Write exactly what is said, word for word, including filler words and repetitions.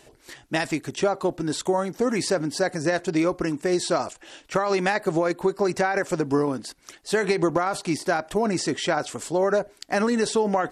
Matthew Tkachuk opened the scoring thirty-seven seconds after the opening faceoff. Charlie McAvoy quickly tied it for the Bruins. Sergei Bobrovsky stopped twenty-six shots for Florida, and Linus Ullmark